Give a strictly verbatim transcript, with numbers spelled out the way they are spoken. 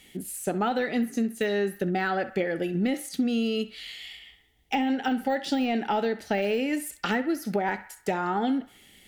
Some other instances, the mallet barely missed me. And unfortunately, in other plays, I was whacked down.